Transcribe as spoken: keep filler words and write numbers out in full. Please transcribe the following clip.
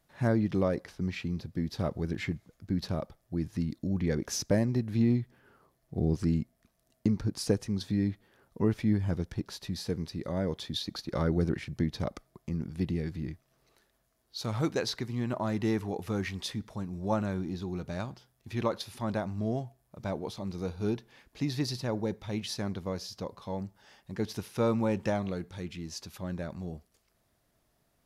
how you'd like the machine to boot up, whether it should boot up with the audio expanded view or the input settings view, or if you have a Pix two seventy i or two sixty i, whether it should boot up in video view. So I hope that's given you an idea of what version two point ten is all about. If you'd like to find out more about what's under the hood, please visit our webpage sound devices dot com and go to the firmware download pages to find out more.